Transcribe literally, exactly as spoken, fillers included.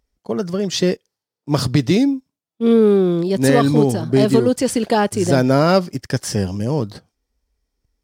כל הדברים שמכבידים, mm, יצאו נעלמו, החוצה, בדיוק. האבולוציה סילקה עתידה. זנב התקצר מאוד.